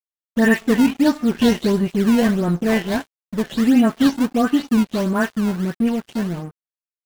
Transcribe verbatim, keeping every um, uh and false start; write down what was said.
Caracteritza el procés d'auditoria en l'empresa, decidir en els seus propòsits dins del marc normatiu espanyol.